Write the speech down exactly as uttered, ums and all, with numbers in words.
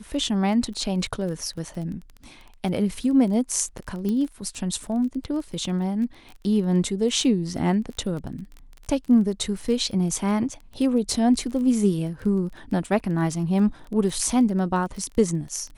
fisherman to change clothes with him, and in a few minutes the Caliph was transformed into a fisherman, even to the shoes and the turban. Taking the two fish in his hand, he returned to the vizier, who, not recognizing him, would have sent him about his business.